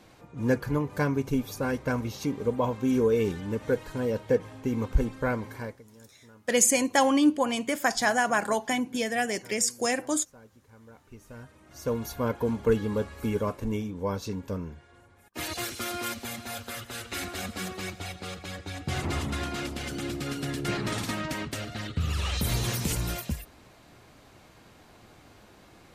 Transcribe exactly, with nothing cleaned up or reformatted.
នៅក្នុងកម្មវិធីផ្សាយតាមវិទ្យុរបស់ V O A នៅព្រឹកថ្ងៃអាទិត្យទី25ខែកញ្ញាឆ្នាំ presenta una imponente fachada barroca en piedra de tres cuerpos សូមស្វាគមន៍ប្រិយមិត្តពីរដ្ឋធានី Washington